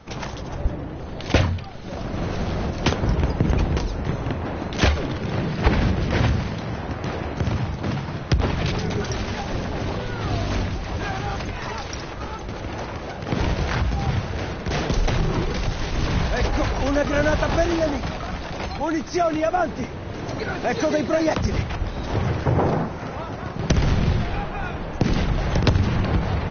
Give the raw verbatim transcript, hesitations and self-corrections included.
Ecco, una granata per il nemico. Munizioni, avanti! Ecco dei proiettili!